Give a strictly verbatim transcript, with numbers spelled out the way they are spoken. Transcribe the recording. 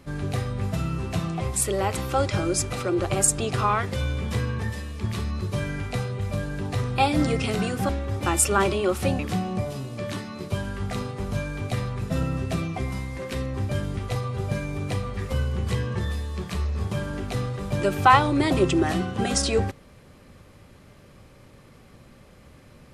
Select photos from the S D card. And you can view photos by sliding your finger. The file management makes you